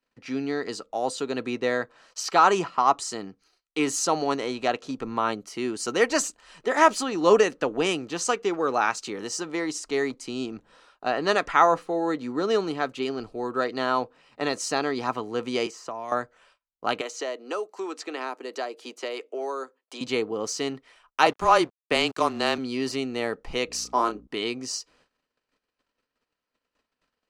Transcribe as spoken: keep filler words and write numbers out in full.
Junior is also going to be there. Scotty Hopson is someone that you got to keep in mind too. So they're just, they're absolutely loaded at the wing, just like they were last year. This is a very scary team. Uh, and then at power forward, you really only have Jalen Horde right now. And at center, you have Olivier Sarr. Like I said, no clue what's going to happen to Diakite or D J Wilson. I'd probably bank on them using their picks on bigs.